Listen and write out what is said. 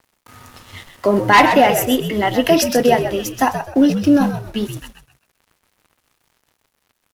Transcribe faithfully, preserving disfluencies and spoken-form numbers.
Comparte así la rica historia de esta última vida.